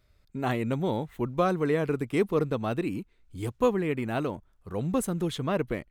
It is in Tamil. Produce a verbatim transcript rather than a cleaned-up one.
நான் என்னமோ ஃபுட்பால் விளையாடுறதுக்கே பொறந்த மாதிரி எப்ப விளையாடினாலும் ரொம்ப சந்தோஷமா இருப்பேன்.